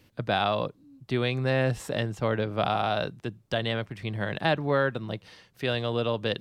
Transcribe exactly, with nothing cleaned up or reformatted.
about doing this and sort of uh, the dynamic between her and Edward and like feeling a little bit